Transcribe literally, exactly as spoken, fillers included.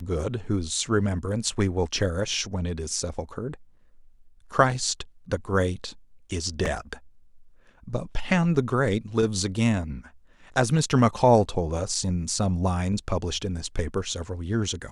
good, whose remembrance we will cherish when it is sepulchred. Christ the Great is dead. But Pan the Great lives again, as Mister McCall told us in some lines published in this paper several years ago.